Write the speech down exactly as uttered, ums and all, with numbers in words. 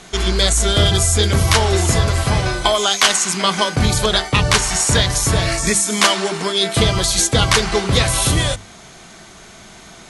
Master of the centerfold. All I ask is my heart beats for the opposite sex. This is my world, bringing camera. She stopped and go, yes.